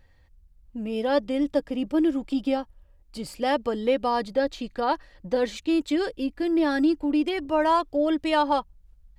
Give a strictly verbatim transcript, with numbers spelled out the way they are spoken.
मेरा दिल तकरीबन रुकी गेआ जिसलै बल्लेबाज दा छीका दर्शकें च इक ञ्याणी कुड़ी दे बड़ा कोल पेआ हा।